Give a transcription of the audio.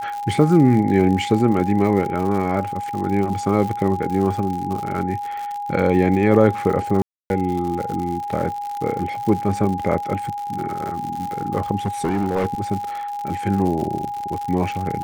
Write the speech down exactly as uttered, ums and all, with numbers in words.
مش لازم يعني مش لازم قديم أوي، يعني أنا عارف أفلام قديمة، بس أنا بكلمك قديمة مثلا يعني. آه يعني إيه رأيك في الأفلام ال- ال- بتاعت الحقبة مثلا بتاعت ألف، آه، اللي هو خمسة وتسعين لغاية مثلا ألفين واتناشر يعني.